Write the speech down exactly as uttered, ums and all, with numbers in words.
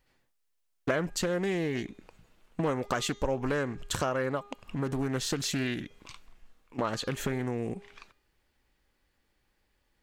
العام الثاني المهم وقع شي بروبليم، تخارينا ما دويناش حتى لشي ما عرفتش ألفين و